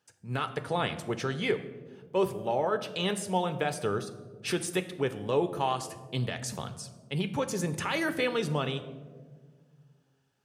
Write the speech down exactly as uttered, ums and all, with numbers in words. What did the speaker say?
not the clients, which are you. Both large and small investors should stick with low-cost index funds. And he puts his entire family's money